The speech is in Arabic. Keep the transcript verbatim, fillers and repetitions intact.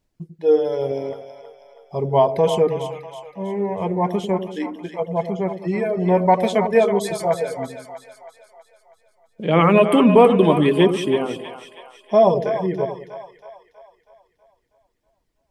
أربعتاشر آه، أربعتاشر دقيقة أربعتاشر دقيقة من أربعتاشر دقيقة لنص ساعة تقريبا. يعني على طول برضه ما بيغيبش يعني. اه تقريبا.